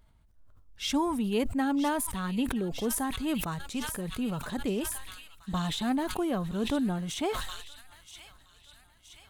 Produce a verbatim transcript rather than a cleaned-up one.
શું વિયેતનામના સ્થાનિક લોકો સાથે વાતચીત કરતી વખતે ભાષાના કોઈ અવરોધો નડશે?